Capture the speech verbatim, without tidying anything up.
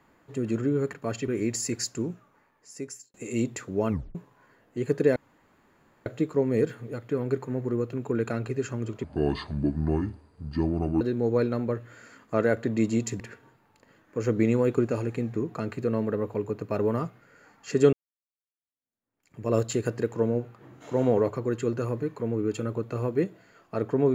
जो जरूरी विभागের পাঁচটি হলো eight six two six eight one. এই ক্ষেত্রে একটি ক্রমের একটি অঙ্কের ক্রম পরিবর্তন করলে কাঙ্ক্ষিত সংযোগটি পাওয়া সম্ভব নয়। যেমন আমাদের মোবাইল নাম্বার আর একটা ডিজিট পরস্পর বিনিময় করি তাহলে কিন্তু কাঙ্ক্ষিত নম্বরে আমরা কল করতে পারবো না। সেজন্য বলা হচ্ছে এক্ষেত্রে ক্রম ক্রম রক্ষা করে চলতে হবে, ক্রম বিবেচনা করতে হবে। আর ক্রম